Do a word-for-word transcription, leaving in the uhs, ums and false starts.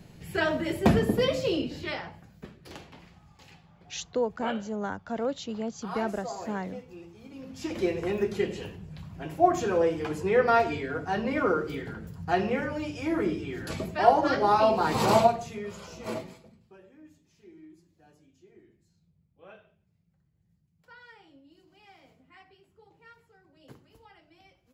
So this is a sushi chef. Что, как дела? Короче, я тебя бросаю. Chicken in the kitchen. Unfortunately, it was near my ear, a nearer ear, a nearly eerie ear. All the while, my dog chews shoes. But whose shoes does he choose? What? Fine, you win. Happy School Counselor Week. We want to admit.